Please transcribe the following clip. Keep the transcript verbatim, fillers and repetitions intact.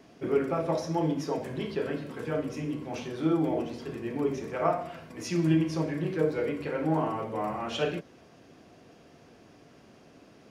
ne veulent pas forcément mixer en public. Il y en a qui préfèrent mixer uniquement chez eux ou enregistrer des démos, et cetera. Mais si vous voulez mixer en public, là, vous avez carrément un, un chapitre.